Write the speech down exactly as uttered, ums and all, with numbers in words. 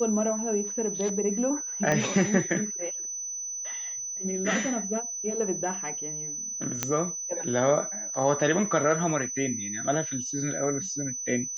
أول مرة واحدة ويكسر الباب برجله يعني مخيفة. يعني اللقطة نفسها هي اللي بتضحك يعني بالظبط، كده. اللي هو هو تقريبا كررها مرتين، يعني عملها في السيزون الاول والسيزون الثاني.